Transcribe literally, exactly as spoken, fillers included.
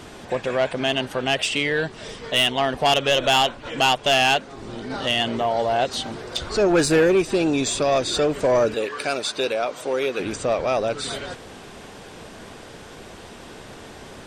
what they're recommending for next year, and learned quite a bit about about that and all that. So. so was there anything you saw so far that kind of stood out for you that you thought, wow, that's